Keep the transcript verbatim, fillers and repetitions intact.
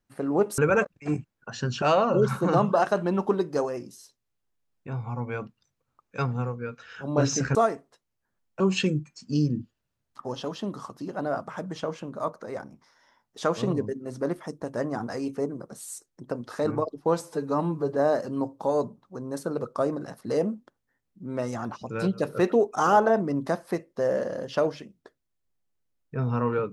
في الويب خلي سايت. بالك ايه عشان شا... اه فورست جامب اخد منه كل الجوائز. يا نهار ابيض، يا نهار ابيض. امال بس كيك خلي سايت. شوشنك تقيل. هو شاوشنج خطير، انا بحب شاوشنج اكتر يعني. شاوشنج اه. بالنسبه لي في حته تانية عن اي فيلم. بس انت متخيل آه. برضه فورست جامب ده النقاد والناس اللي بتقيم الافلام ما يعني لا حاطين لا لا كفته لا. اعلى من كفه آه، شاوشنج. يا نهار ابيض.